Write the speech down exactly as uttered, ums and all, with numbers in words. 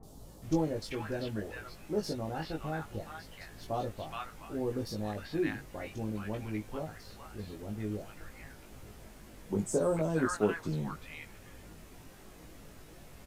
Join us for Venom Wars. Listen on Apple Podcasts, Spotify, or listen ad-free by joining Wondery Plus in the Wondery app. When Sarah and I was fourteen,